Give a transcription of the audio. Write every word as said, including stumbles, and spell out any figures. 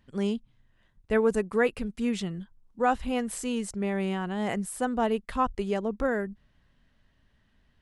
There was a great confusion. Rough hands seized Mariana, and somebody caught the yellow bird.